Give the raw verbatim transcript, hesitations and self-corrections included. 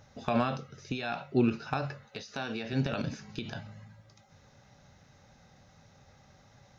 Muhammad Zia-ul-Haq está adyacente a la mezquita.